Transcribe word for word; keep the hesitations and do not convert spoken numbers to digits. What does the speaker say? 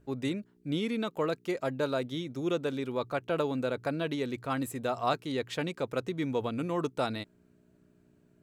ಉದ್ದೀನ್ ನೀರಿನ ಕೊಳಕ್ಕೆ ಅಡ್ಡಲಾಗಿ ದೂರದಲ್ಲಿರುವ ಕಟ್ಟಡವೊಂದರ ಕನ್ನಡಿಯಲ್ಲಿ ಕಾಣಿಸಿದ ಆಕೆಯ ಕ್ಷಣಿಕ ಪ್ರತಿಬಿಂಬವನ್ನು ನೋಡುತ್ತಾನೆ.